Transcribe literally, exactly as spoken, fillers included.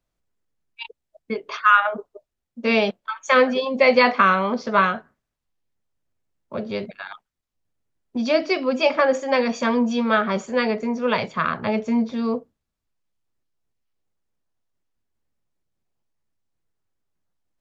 是糖，对，香精再加糖是吧？我觉得，你觉得最不健康的是那个香精吗？还是那个珍珠奶茶？那个珍珠？